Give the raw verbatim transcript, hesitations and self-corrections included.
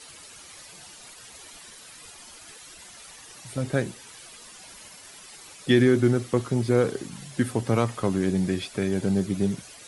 Zaten geriye dönüp bakınca bir fotoğraf kalıyor elinde işte ya da ne bileyim